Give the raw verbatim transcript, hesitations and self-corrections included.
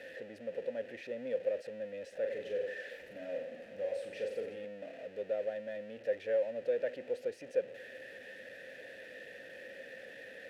keby sme potom aj prišli aj my o pracovné miesta, keďže veľa súčiastok im dodávajme aj my, takže ono to je taký postoj síce